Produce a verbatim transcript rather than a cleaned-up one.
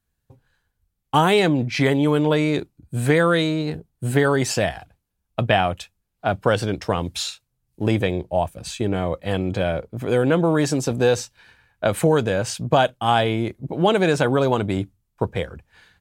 I am genuinely very, very sad about uh, President Trump's leaving office, you know, and uh, there are a number of reasons of this, uh, for this, but I, one of it is I really want to be prepared.